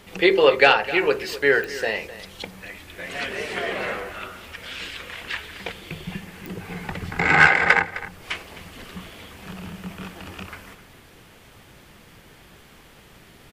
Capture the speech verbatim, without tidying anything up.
People of God, hear what the Spirit is saying.